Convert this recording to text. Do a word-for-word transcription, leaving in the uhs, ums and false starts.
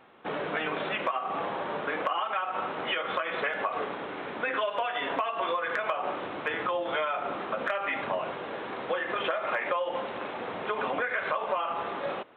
係用司法嚟打壓弱勢社群。呢、這個當然包括我哋今日被告嘅民間電台。我亦都想提到用同一嘅手法。